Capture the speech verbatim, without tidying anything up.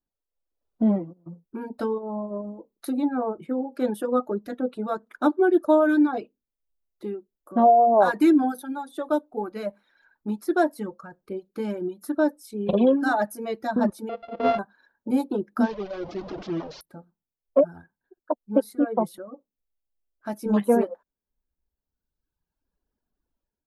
うんうん。うんと、次の兵庫県の小学校行った時は、あんまり変わらないっていうか、あ、ああ。でもその小学校でミツバチを飼っていて、ミツバチええ。が集めたうん。蜂蜜が年にいっうん。かいぐらい出てきました。はい。え、面白いでしょ？蜂蜜。面白い。